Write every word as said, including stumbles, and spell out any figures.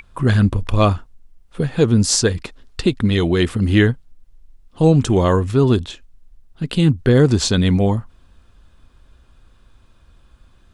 "Grandpapa, for heaven's sake, take me away from here. Home to our village. I can't bear this any more."